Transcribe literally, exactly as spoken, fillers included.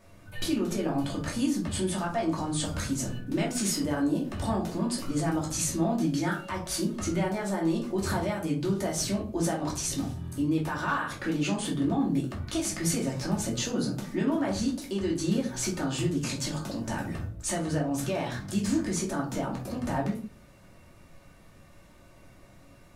Piloter leur entreprise, ce ne sera pas une grande surprise, même si ce dernier prend en compte les amortissements des biens acquis ces dernières années au travers des dotations aux amortissements. Il n'est pas rare que les gens se demandent « mais qu'est-ce que c'est exactement cette chose ?» Le mot magique est de dire « c'est un jeu d'écriture comptable ». Ça vous avance guère. Dites-vous que c'est un terme comptable